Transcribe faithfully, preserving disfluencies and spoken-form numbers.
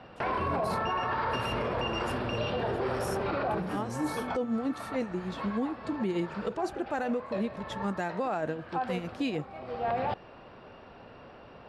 Nossa, eu estou muito feliz, muito mesmo. Eu posso preparar meu currículo e te mandar agora, o que eu tenho aqui?